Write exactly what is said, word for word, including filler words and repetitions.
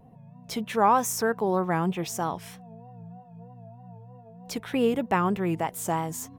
To draw a circle around yourself. To create a boundary that says,